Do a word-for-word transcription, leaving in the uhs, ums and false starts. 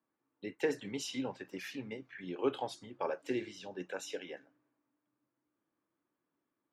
Les tests du missile ont été filmés puis retransmis par la télévision d'État syrienne.